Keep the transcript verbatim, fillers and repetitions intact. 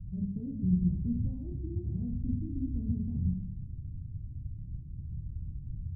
और कोई भी उच्चारण में और किसी भी तरह का